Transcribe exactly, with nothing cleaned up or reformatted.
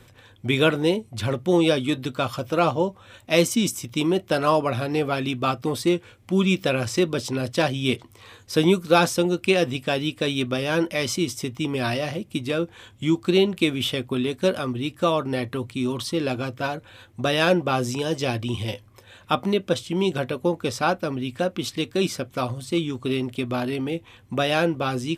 बिगड़ने, झड़पों या युद्ध का खतरा हो, ऐसी स्थिति में तनाव बढ़ाने वाली बातों से पूरी तरह से बचना चाहिए। संयुक्त राष्ट्र संघ के अधिकारी का ये बयान ऐसी स्थिति में आया है कि जब यूक्रेन के विषय को लेकर अमेरिका और नाटो की ओर से लगातार बयानबाजियां जारी हैं। अपने पश्चिमी घटकों के साथ अमेरिका पिछले कई सप्ताहों से यूक्रेन के बारे में बयानबाजी